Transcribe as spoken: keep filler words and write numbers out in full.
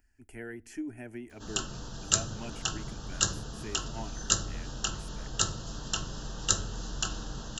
carry too heavy a burden without much recompense, save honor and respect.